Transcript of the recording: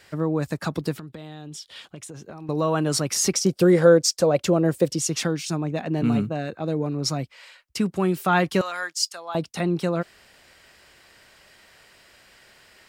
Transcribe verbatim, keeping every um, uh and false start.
with a couple different bands. Like on the low end, it was like sixty-three hertz to like two hundred fifty-six hertz or something like that. And then mm-hmm. like the other one was like two point five kilohertz to like ten kilohertz.